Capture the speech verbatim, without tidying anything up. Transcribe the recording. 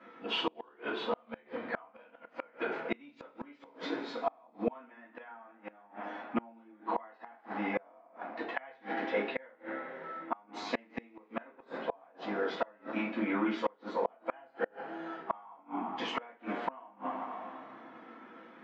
the sword is uh, making them competent and effective. It eats up resources. Uh, one man down, you know, normally requires half of the uh, detachment to take care of it. Um, same thing with medical supplies. You're starting to eat through your resources a lot faster, um, distracting you from uh,